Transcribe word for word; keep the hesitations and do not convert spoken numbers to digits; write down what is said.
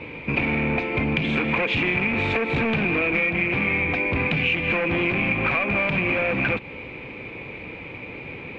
少し切なげに瞳輝か